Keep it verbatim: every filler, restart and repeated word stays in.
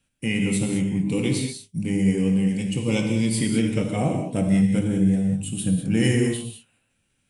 Eh, los agricultores de donde viene el chocolate, es decir, del cacao, también perderían sus empleos.